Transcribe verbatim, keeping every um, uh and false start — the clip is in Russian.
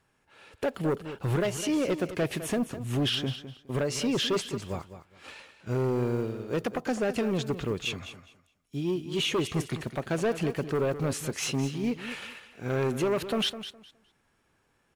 Так вот, в России этот коэффициент выше. В России шесть целых два десятых. Это показатель, между прочим. И еще есть несколько показателей, которые относятся к семье. Дело в том, что